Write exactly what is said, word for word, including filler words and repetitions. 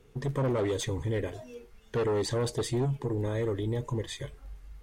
para la aviación general, pero es abastecido por una aerolínea comercial.